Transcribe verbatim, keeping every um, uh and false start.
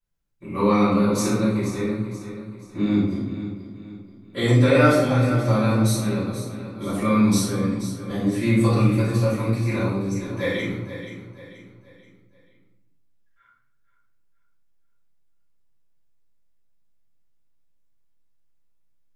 اللي هو انا بسيب لك ازاي. امم إيه انت ايه اخر حاجه اتفرجت عليها مصريه بقى؟ الافلام المصريه، يعني في الفتره اللي فاتت في افلام كتير قوي نزلت تقريبا.